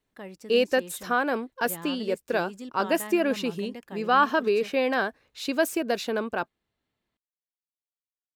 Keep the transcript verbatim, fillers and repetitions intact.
एतत् स्थानम् अस्ति यत्र अगस्त्य ऋषिः विवाहवेषेण शिवस्य दर्शनं प्राप्तवान्।